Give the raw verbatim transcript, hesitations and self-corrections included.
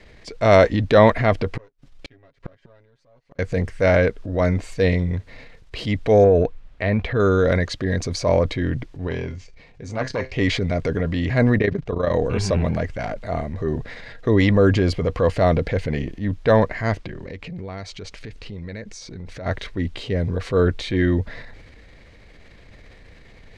uh, you don't have to put too much pressure on yourself. I think that one thing people enter an experience of solitude with is an expectation that they're going to be Henry David Thoreau or mm-hmm. someone like that, um, who who emerges with a profound epiphany. You don't have to. It can last just fifteen minutes. In fact, we can refer to